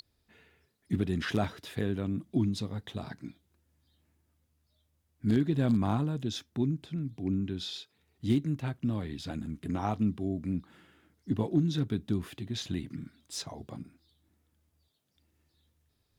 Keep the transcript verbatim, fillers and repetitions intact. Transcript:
über den Schlachtfeldern unserer Klagen. Möge der Maler des bunten Bundes jeden Tag neu seinen Gnadenbogen über unser bedürftiges Leben zaubern.